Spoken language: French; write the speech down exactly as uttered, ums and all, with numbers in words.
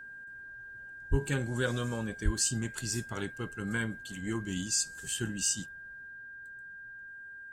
Aucun gouvernement n'était aussi méprisé par les peuples mêmes qui lui obéissent que celui-ci.